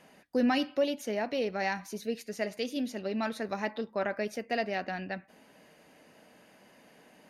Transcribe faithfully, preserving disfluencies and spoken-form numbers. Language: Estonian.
Kui Mait politsei abi ei vaja, siis võiks ta sellest esimesel võimalusel vahetult korrakaitsjatele teada anda.